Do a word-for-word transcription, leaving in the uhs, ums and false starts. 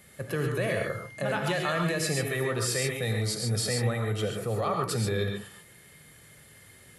that they're there. And I, yet I'm guessing if they were to say things in the same language that Phil Robertson did,